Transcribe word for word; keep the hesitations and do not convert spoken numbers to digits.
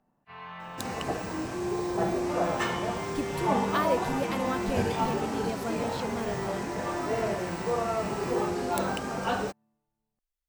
Kiptum arekirie arĩ wa kerĩ ihenya-inĩ rĩa Valencia Marathon.